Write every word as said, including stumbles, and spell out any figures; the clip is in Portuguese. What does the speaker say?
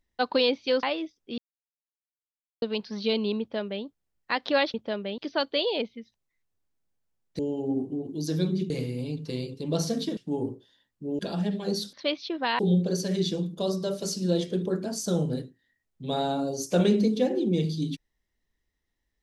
Só conhecia os pais e eventos de anime também. Aqui eu acho que também, que só tem esses. O- o- os eventos que tem, tem, tem bastante. Tipo, o carro é mais Festivais. comum para essa região por causa da facilidade para importação, né? Mas também tem de anime aqui.